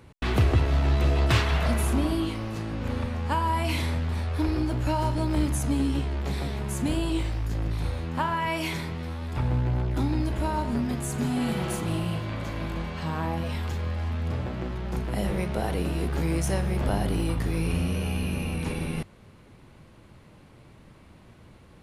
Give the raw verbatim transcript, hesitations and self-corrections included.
It's me, I am the problem, it's me, it's me, I am the problem, it's me, it's me, I. Everybody agrees, everybody agrees.